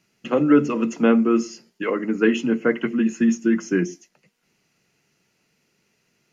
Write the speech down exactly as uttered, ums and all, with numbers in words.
With hundreds of its members, the organization effectively ceased to exist.